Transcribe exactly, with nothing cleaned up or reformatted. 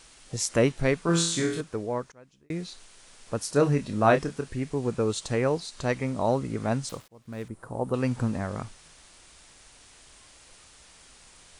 His state papers disputed the war tragedies, but still he delighted the people with those tales, tagging all the events of what may be called the Lincoln era.